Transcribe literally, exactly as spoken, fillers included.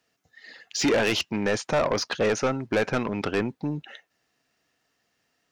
Sie errichten Nester aus Gräsern, Blättern und Rinden.